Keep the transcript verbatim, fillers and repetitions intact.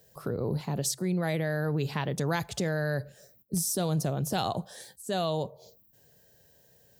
crew. We had a screenwriter, we had a director, so and so and so. So